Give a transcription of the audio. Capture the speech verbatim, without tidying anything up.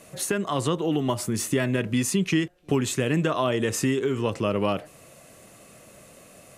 Həbsdən azad olunmasını istəyənlər bilsin ki, polislərin də ailəsi, övladları var.